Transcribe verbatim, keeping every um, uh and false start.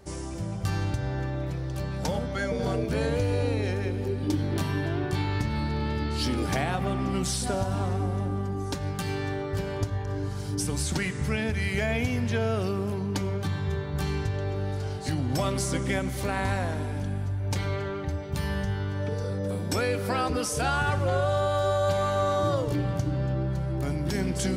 Hoping one day she'll have a new start. So sweet, pretty angel, you once again fly away from the sorrow and into